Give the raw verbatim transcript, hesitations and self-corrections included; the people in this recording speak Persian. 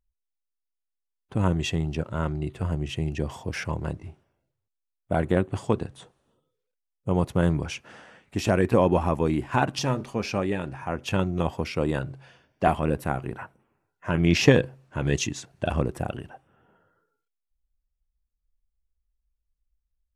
تو همیشه اینجا امنی، تو همیشه اینجا خوش آمدی. برگرد به خودت و مطمئن باش که شرایط آب و هوایی هر چند خوشایند، هر چند ناخوشایند، در حال تغییرن. همیشه همه چیز در حال تغییره.